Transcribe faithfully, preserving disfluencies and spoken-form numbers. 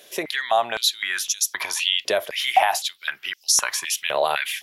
I think your mom knows who he is just because he definitely, he has to have been people's sexiest man alive.